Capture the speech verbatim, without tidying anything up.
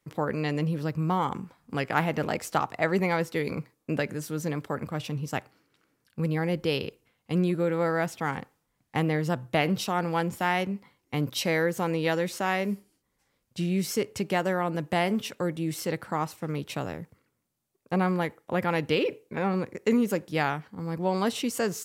important. And then he was like, Mom, like I had to like stop everything I was doing. Like this was an important question. He's like, when you're on a date and you go to a restaurant and there's a bench on one side and chairs on the other side, do you sit together on the bench or do you sit across from each other? And I'm like, like on a date? And, I'm like, and he's like, yeah. I'm like, well, unless she says